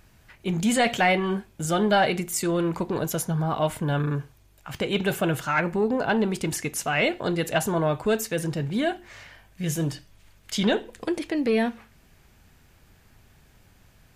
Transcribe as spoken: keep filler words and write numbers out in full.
In dieser kleinen Sonderedition gucken wir uns das nochmal auf einem, auf der Ebene von einem Fragebogen an, nämlich dem Skit zwei. Und jetzt erstmal noch mal kurz, wer sind denn wir? Wir sind Tine. Und ich bin Bea.